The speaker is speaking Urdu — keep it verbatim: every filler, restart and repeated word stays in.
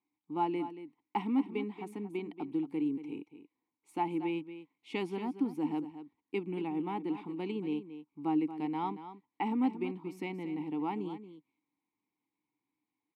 والد احمد بن حسن بن عبد الکریم تھے۔ صاحب شذرات الذہب ابن العماد الحنبلی نے والد کا نام احمد بن حسین النہروانی